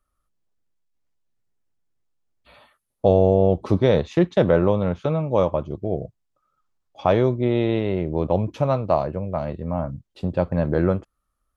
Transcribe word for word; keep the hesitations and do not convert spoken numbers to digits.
어, 그게 실제 멜론을 쓰는 거여가지고, 과육이 뭐 넘쳐난다, 이 정도 아니지만, 진짜 그냥 멜론